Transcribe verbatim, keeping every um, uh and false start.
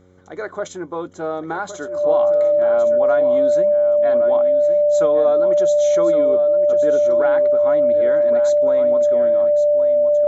I got a question about uh, Master Clock, um, what I'm using and why. So uh, let me just show you a, a bit of the rack behind me here and explain what's going on.